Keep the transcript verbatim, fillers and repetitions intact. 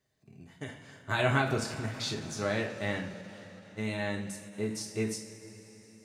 I don't have those connections, right? And and it's it's